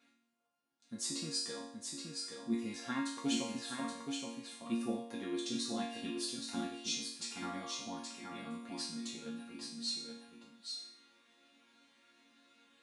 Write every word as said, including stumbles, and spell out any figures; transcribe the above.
and sitting still, and sitting still, with his hands pushed off his hands pushed off his forehead. He thought that it was just like that it was just kind of cheap to carry out quiet, carry on a piece of material, piece of material evidence.